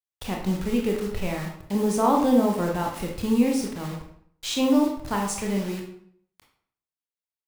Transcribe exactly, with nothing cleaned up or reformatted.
kept in pretty good repair, and was all done over about fifteen years ago. Shingled, plastered, and re-